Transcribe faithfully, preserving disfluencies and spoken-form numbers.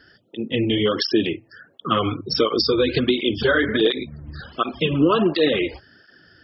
in, in New York City. Um, so, so they can be very big. Um, in one day,